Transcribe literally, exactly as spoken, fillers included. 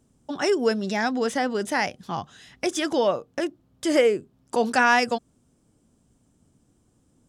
讲哎有的物件无采无采，吼，哎结果哎这个公家讲。